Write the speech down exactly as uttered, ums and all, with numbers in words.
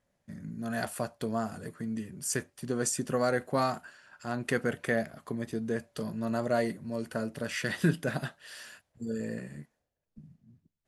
non è affatto male, quindi se ti dovessi trovare qua, anche perché, come ti ho detto, non avrai molta altra scelta, eh,